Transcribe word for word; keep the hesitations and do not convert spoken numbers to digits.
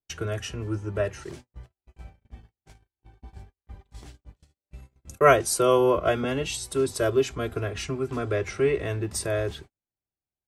connection with the battery. Right, so I managed to establish my connection with my battery, and it said